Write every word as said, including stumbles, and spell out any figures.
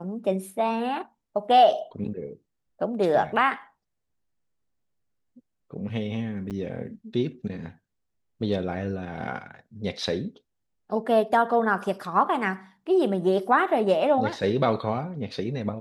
Không chính xác. Ok, Cũng được. cũng được Rồi, đó. cũng hay ha. Bây giờ tiếp nè. Bây giờ lại là nhạc sĩ. Ok, cho câu nào thiệt khó coi nào. Cái gì mà dễ quá trời dễ luôn Nhạc á. sĩ bao khó, nhạc sĩ này bao